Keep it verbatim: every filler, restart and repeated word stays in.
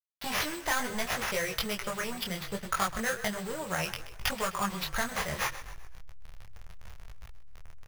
He soon found it necessary to make arrangements with a carpenter and a wheelwright to work on his premises.